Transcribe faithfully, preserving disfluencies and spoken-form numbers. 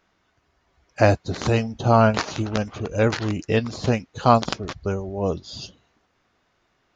At the same time, she went to every N Sync concert there was.